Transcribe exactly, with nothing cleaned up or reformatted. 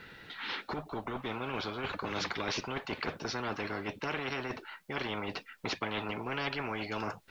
Kuku klubi mõnusas õhkkonnas kõlasid nutikate sõnadega kitarrihelid ja riimid, mis panid nii mõnegi muigama.